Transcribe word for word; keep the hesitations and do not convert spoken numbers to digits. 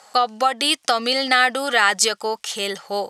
कबड्डी तमिलनाडु राज्यको खेल हो।